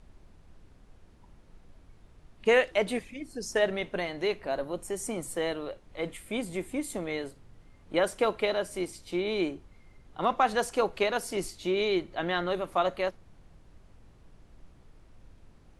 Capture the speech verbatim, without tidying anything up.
Porque é difícil série me prender, cara. Vou te ser sincero, é difícil, difícil mesmo. E as que eu quero assistir, a maior parte das que eu quero assistir, a minha noiva fala que é